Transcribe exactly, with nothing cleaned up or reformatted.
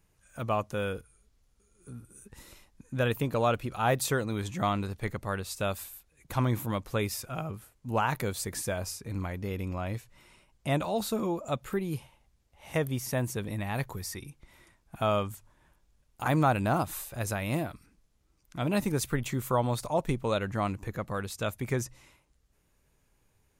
about the that I think a lot of people, I certainly was drawn to the pickup artist stuff coming from a place of lack of success in my dating life, and also a pretty heavy sense of inadequacy, of I'm not enough as I am. I mean, I think that's pretty true for almost all people that are drawn to pickup artist stuff, because